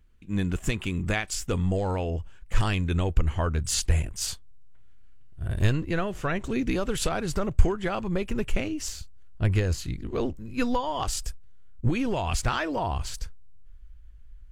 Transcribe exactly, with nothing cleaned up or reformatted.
into thinking that's the moral, kind, and open-hearted stance. Uh, and, you know, frankly, the other side has done a poor job of making the case, I guess. You, well, you lost. We lost. I lost.